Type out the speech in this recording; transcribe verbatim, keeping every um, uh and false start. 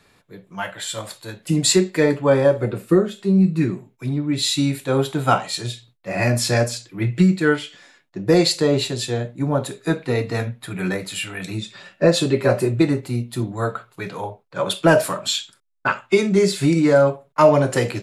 with Microsoft Teams SIP Gateway, but the first thing you do when you receive those devices, the handsets, the repeaters, the base stations, uh, you want to update them to the latest release, and so they got the ability to work with all those platforms. Now, in this video, I want to take you